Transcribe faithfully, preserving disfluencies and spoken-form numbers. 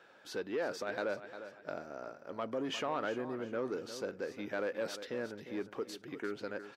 said yes. Said, I had yes, a, uh, my buddy Sean, I didn't even know this, said that he had a S ten and he had put speakers in it.